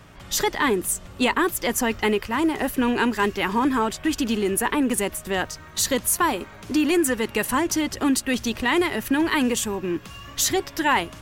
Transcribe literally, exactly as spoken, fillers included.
Schritt eins. Ihr Arzt erzeugt eine kleine Öffnung am Rand der Hornhaut, durch die die Linse eingesetzt wird. Schritt zwei. Die Linse wird gefaltet und durch die kleine Öffnung eingeschoben. Schritt drei.